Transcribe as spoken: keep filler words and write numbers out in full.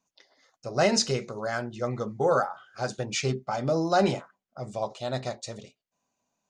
The landscape around Yungaburra has been shaped by millennia of volcanic activity.